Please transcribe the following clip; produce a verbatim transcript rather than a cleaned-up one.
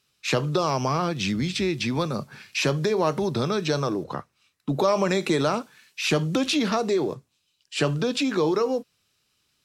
शब्द आम्हा जीवीचे जीवन, शब्दे वाटू धन जन लोका. तुका म्हणे केला शब्दची हा देव, शब्दची गौरव